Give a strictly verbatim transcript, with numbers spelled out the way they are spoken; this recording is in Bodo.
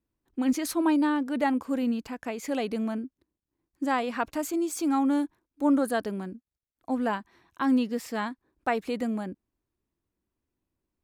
मोनसे समायना गोदान घुरिनि थाखाय सोलायदोंमोन, जाय हाप्तासेनि सिङावनो बन्द जादोंमोन, अब्ला आंनि गोसोआ बायफ्लेदोंमोन।